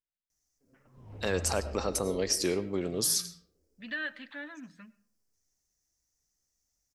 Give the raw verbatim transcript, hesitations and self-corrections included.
Evet, haklı ha tanımak istiyorum. Buyurunuz. Bir daha tekrarlar mısın?